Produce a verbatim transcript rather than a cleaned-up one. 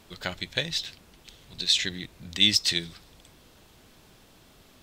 We'll copy paste. We'll distribute these two